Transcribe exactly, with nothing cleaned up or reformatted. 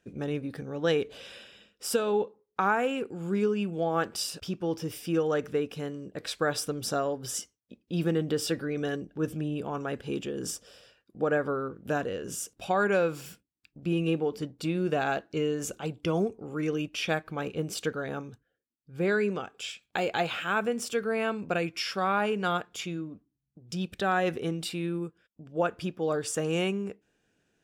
many of you can relate. So I really want people to feel like they can express themselves even in disagreement with me on my pages, whatever that is. Part of being able to do that is I don't really check my Instagram very much. I, I have Instagram, but I try not to deep dive into what people are saying.